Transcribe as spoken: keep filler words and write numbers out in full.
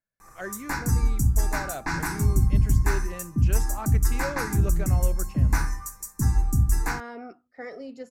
Are you, let me pull that up. Are you interested in just Ocotillo, or are you looking all over Chandler? Um, currently just